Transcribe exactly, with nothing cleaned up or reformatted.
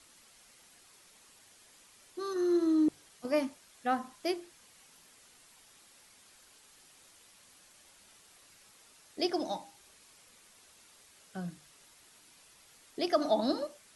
Ô kê, rồi, tiếp. Lý Công Uẩn. Ừ. Lý Công Uẩn.